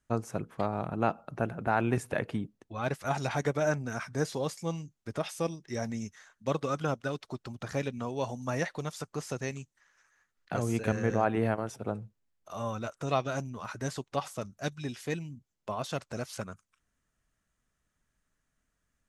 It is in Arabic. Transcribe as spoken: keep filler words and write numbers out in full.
مسلسل، فلا ده ده على الليست اكيد. وعارف احلى حاجه بقى ان احداثه اصلا بتحصل يعني. برضو قبل ما ابداه كنت متخيل ان هو هم هيحكوا نفس القصه تاني. او بس يكملوا اه عليها مثلا. آه، لا طلع بقى انه احداثه بتحصل قبل الفيلم ب عشرة آلاف سنه.